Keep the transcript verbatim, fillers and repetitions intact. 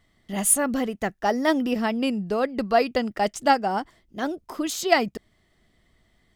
ರಸಭರಿತ ಕಲ್ಲಂಗಡಿ ಹಣ್ಣಿನ್ ದೊಡ್ಡ್ ಬೈಟ್ ಅನ್ ಕಚ್ದಾಗ ನಂಗ್ ಖುಷಿ ಆಯ್ತು.